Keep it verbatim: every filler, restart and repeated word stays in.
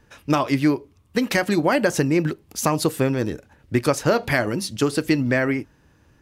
Now, if you think carefully, why does her name sound so familiar? Because her parents, Josephine Mary